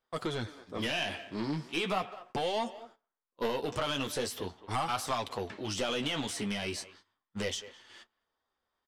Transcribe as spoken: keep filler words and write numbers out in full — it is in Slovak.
Akože? Tam... Nie, mm. iba po uh, upravenú cestu, Aha. asfaltkou. Už ďalej nemusím ja ísť, vieš.